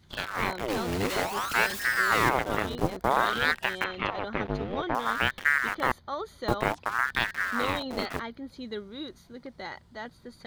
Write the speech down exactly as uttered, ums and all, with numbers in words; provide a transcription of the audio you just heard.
um, tells me that this bench is clean and quiet, and I don't have to wonder, because also, knowing that I can see the roots, look at that, that's the